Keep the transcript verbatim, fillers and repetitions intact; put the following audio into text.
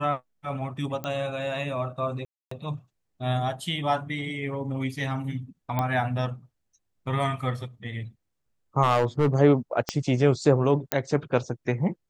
का मोटिव बताया गया है। और तो और देखें तो अ, अच्छी बात भी वो मूवी से हम हमारे अंदर ग्रहण कर सकते हैं। हाँ उसमें भाई अच्छी चीजें उससे हम लोग एक्सेप्ट कर सकते हैं।